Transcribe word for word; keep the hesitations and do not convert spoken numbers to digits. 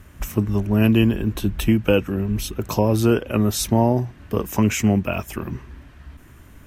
for the landing into two bedrooms, a closet, and a small but functional bathroom.